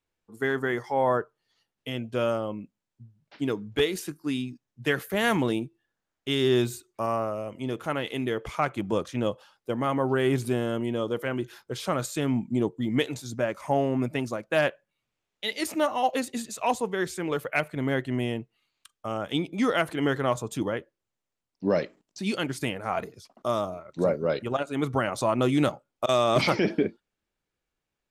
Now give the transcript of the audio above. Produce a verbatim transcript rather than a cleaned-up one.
very, very hard. And, um, you know, basically their family is, uh, you know, kind of in their pocketbooks. You know, their mama raised them, you know, their family, they're trying to send, you know, remittances back home and things like that. And it's not all, it's, it's also very similar for African-American men. Uh, and you're African-American also too, right? Right. So you understand how it is. Uh, right, right. Your last name is Brown, so I know you know. Uh,